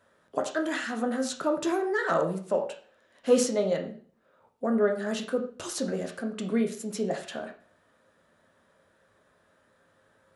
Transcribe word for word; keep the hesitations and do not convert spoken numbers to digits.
What under heaven has come to her now, he thought, hastening in, wondering how she could possibly have come to grief since he left her.